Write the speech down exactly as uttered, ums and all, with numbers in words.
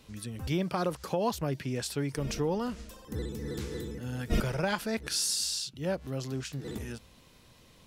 I'm using a gamepad, of course, my P S three controller. Uh, graphics, yep, resolution is